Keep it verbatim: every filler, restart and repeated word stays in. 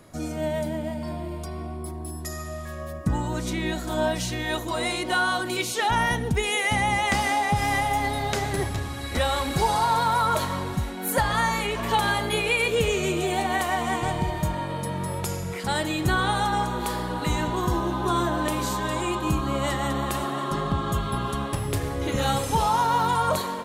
不知何时回到你身边，让我再看你一眼，看你那流满泪水的脸，让我